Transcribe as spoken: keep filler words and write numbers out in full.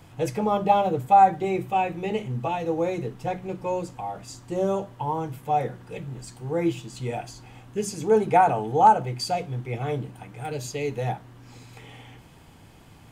Let's come on down to the five day, five minute. And by the way, the technicals are still on fire. Goodness gracious, yes. This has really got a lot of excitement behind it. I gotta say that.